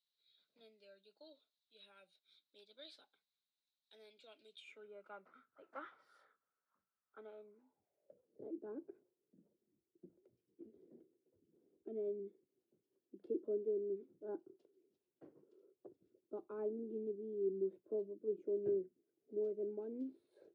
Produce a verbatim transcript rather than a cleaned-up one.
And then there you go. You have made a bracelet. And then do you want me to show you again like this? And then like that. And then you keep on doing that. But I'm going to be most probably showing you more than once.